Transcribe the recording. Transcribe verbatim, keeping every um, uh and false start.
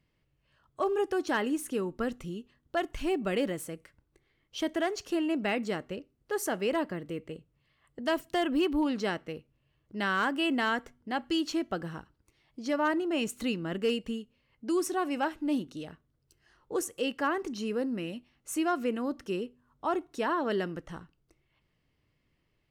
उम्र तो चालीस के ऊपर थी, पर थे बड़े रसिक। शतरंज खेलने बैठ जाते तो सवेरा कर देते, दफ्तर भी भूल जाते। ना आगे नाथ न पीछे पगहा। जवानी में स्त्री मर गई थी, दूसरा विवाह नहीं किया। उस एकांत जीवन में सिवा विनोद के और क्या अवलंब था।